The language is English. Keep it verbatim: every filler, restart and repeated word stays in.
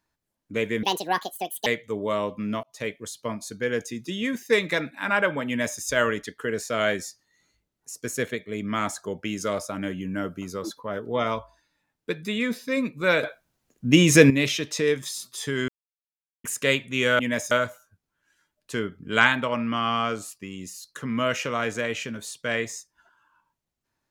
They've invented rockets to escape the world and not take responsibility. Do you think, and, and I don't want you necessarily to criticize specifically Musk or Bezos, I know you know Bezos quite well, but do you think that these initiatives to escape the Earth, to land on Mars, these commercialization of space,